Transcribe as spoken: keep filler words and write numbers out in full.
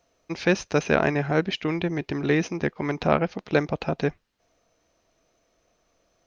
fest, dass er eine halbe Stunde mit dem Lesen der Kommentare verplempert hatte.